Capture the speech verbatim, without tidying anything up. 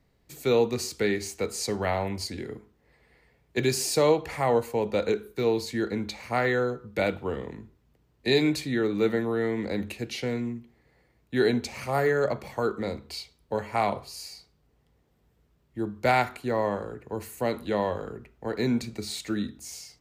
fill the space that surrounds you. It is so powerful that it fills your entire bedroom, into your living room and kitchen, your entire apartment or house, your backyard or front yard or into the streets.